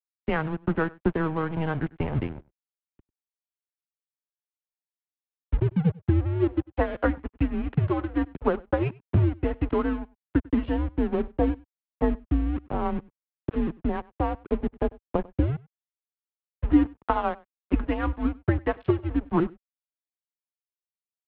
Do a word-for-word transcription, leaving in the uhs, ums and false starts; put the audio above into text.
with regards to their learning and understanding. And our students need to go to this website. They have to go to Precision, the website, and see um, the snapshots of the test questions. This uh, exam blueprint, that shows you the group.